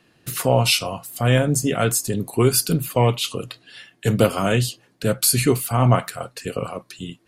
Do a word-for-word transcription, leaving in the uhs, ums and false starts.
Die Forscher feiern sie als den größten Fortschritt im Bereich der Psychopharmakatherapie.